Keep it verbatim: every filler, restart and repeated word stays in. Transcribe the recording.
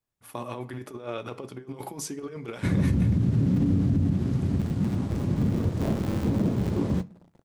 Falar o grito da, da patrulha eu não consigo lembrar.